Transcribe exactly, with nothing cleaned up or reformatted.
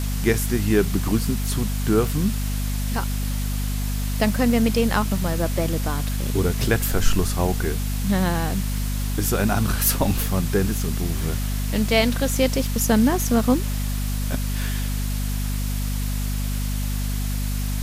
Gäste hier begrüßen zu dürfen. Ja. Dann können wir mit denen auch nochmal über Bällebad reden. Oder Klettverschluss Hauke. Ja. Das ist ein anderer Song von Dennis und Uwe. Und der interessiert dich besonders? Warum?